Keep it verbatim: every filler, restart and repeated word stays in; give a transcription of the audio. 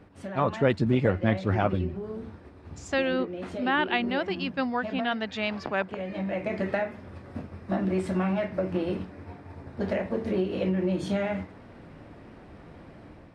Oh, it's great to be here. Thanks for having me. So, Matt, I know that you've been working on the James Webb. Mereka tetap memberi semangat bagi putra-putri Indonesia